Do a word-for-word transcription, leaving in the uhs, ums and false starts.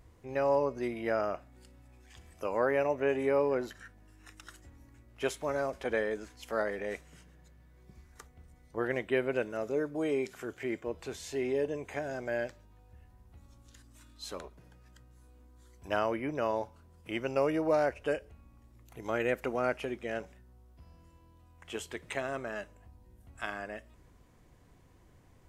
No, the uh, the Oriental video is just went out today. That's Friday. We're gonna give it another week for people to see it and comment. So now you know, even though you watched it, you might have to watch it again just to comment on it.